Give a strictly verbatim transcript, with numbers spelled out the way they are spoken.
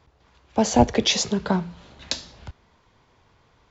посадка чеснока